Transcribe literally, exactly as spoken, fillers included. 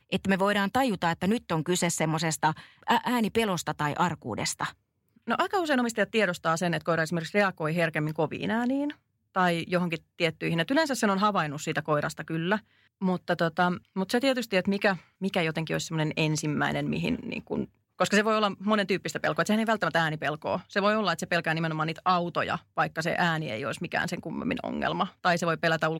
että me voidaan tajuta, että nyt on kyse semmoisesta äänipelosta tai arkuudesta? No aika usein omistajat tiedostaa sen, että koira esimerkiksi reagoi herkemmin koviin ääniin tai johonkin tiettyihin. Että yleensä sen on havainnut siitä koirasta kyllä, mutta, tota, mutta se tietysti, että mikä, mikä jotenkin olisi semmoinen ensimmäinen, mihin niin kuin, koska se voi olla monen tyyppistä pelkoa, että sehän ei välttämättä äänipelkoa. Se voi olla, että se pelkää nimenomaan niitä autoja, vaikka se ääni ei olisi mikään sen kummemmin ongelma. Tai se voi pelätä